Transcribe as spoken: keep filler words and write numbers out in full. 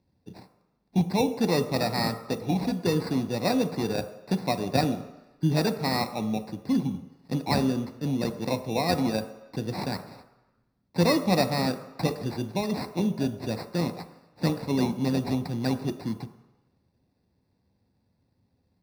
He told Te Rauparaha that he should go see the rangatira Te Wharerangi, who had a pa on Motupuhi, an island in Lake Rotoaria to the south. Te Rauparaha took his advice and did just that, thankfully managing to make it to